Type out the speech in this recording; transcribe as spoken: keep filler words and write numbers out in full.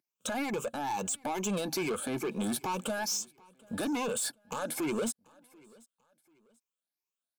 Tired of ads barging into your favorite news podcasts? Good news. Ad-free list.